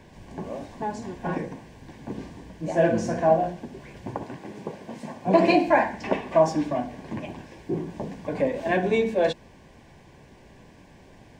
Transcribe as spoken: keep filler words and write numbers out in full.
Nice and front. Instead yeah. of a cicada? Okay. Look in front. Cross in front. Yeah. Okay, and I believe uh,